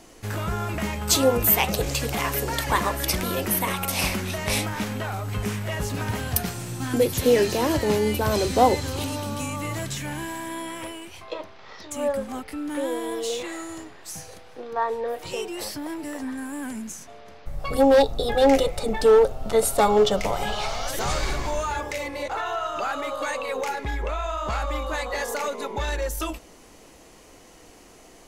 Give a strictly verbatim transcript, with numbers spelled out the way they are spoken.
June second, two thousand twelve to be exact. But here gatherings on a boat. It's will be La Noche Perfecta. We may even get to do the Soulja Boy.